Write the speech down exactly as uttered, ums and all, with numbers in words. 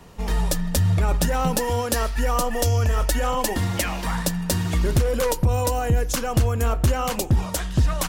Napiamo, napiamo, napiamo. E quello power ya chilamo napiamo.